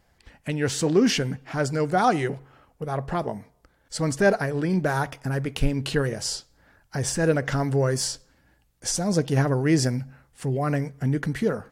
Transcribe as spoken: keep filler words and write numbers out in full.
And your solution has no value without a problem. So instead, I leaned back and I became curious. I said in a calm voice, "It sounds like you have a reason for wanting a new computer.